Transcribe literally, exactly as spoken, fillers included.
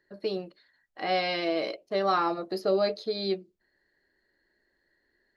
Assim, eh, sei lá, uma pessoa que